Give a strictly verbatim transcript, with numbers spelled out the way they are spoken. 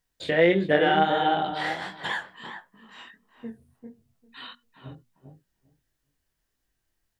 شايل ده انا.